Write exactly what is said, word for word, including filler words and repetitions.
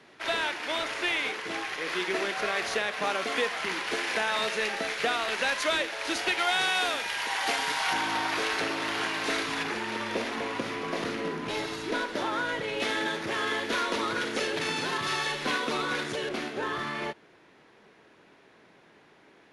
Back, we'll see if you can win tonight's jackpot of fifty thousand dollars. That's right, so stick around. It's my party and I kinda want to ride, I want to ride.